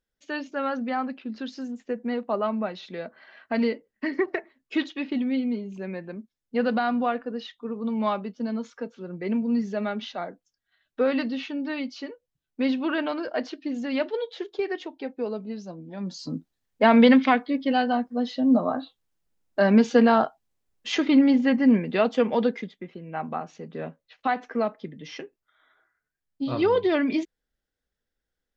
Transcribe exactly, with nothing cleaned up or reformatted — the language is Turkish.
İster istemez bir anda kültürsüz hissetmeye falan başlıyor. Hani kült bir filmi mi izlemedim? Ya da ben bu arkadaşlık grubunun muhabbetine nasıl katılırım? Benim bunu izlemem şart. Böyle düşündüğü için mecburen onu açıp izliyor. Ya bunu Türkiye'de çok yapıyor olabiliriz ama biliyor musun? Yani benim farklı ülkelerde arkadaşlarım da var. Ee, mesela şu filmi izledin mi diyor. Atıyorum o da kült bir filmden bahsediyor. Fight Club gibi düşün. Yo Anladım. diyorum